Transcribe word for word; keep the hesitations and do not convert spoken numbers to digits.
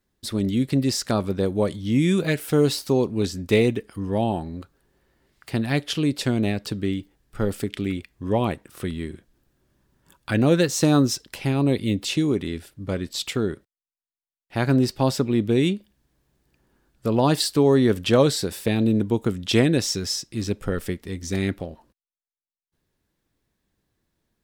when you can discover that what you at first thought was dead wrong can actually turn out to be perfectly right for you. I know that sounds counterintuitive, but it's true. How can this possibly be? The life story of Joseph found in the book of Genesis is a perfect example.